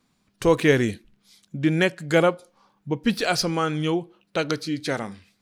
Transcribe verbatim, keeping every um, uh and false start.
tookeer yi di nekk garab ba picc asamaan ñëw tagg ci caram